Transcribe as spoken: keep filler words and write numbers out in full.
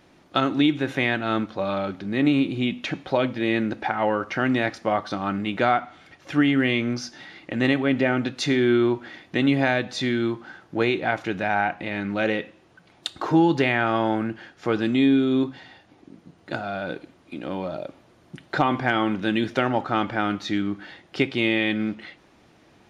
uh, leave the fan unplugged, and then he, he t- plugged it in, the power, turned the Xbox on, and he got three rings, and then it went down to two. Then you had to wait after that and let it cool down for the new, uh, you know, uh, compound, the new thermal compound to kick in,